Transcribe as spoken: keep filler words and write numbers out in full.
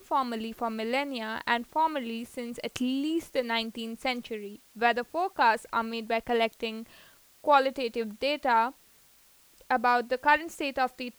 formally for millennia and formally since at least the nineteenth century. Weather forecasts are made by collecting qualitative data about the current state of the